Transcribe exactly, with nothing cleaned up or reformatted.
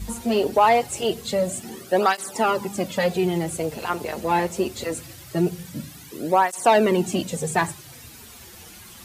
Ask me, why are teachers the most targeted trade unionists in Colombia? Why are teachers the, why are so many teachers assassinated?